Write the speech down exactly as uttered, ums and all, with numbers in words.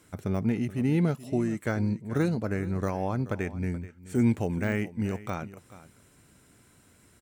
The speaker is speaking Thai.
ครับสำหรับใน อี พี นี้มาคุยกันเรื่องประเด็นร้อนประเด็นหนึ่งซึ่งผมได้มีโอกาส